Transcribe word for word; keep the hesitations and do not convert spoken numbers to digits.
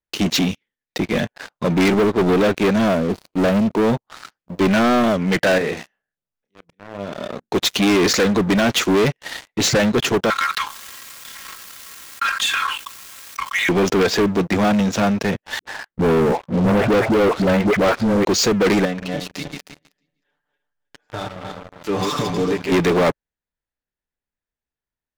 खींची, ठीक है, और बीरबल को बोला कि ना इस लाइन को बिना मिटाए या बिना कुछ किए, इस लाइन को बिना छुए इस लाइन को छोटा कर दो। अच्छा, बीरबल तो वैसे बुद्धिमान इंसान थे, वो उन्होंने क्या किया, उस लाइन के बाद में उससे बड़ी लाइन खींच दी। तो बोले कि ये देखो आप